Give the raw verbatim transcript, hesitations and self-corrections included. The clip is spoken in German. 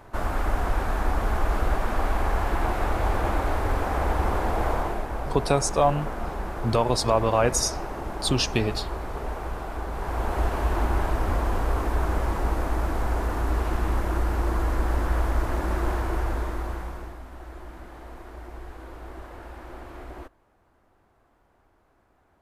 Protest an, doch es war bereits zu spät.